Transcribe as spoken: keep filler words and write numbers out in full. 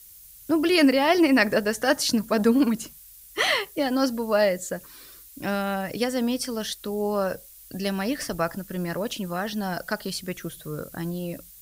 Ну, блин, реально иногда достаточно подумать, и оно сбывается. Э, Я заметила, что для моих собак, например, очень важно, как я себя чувствую. Они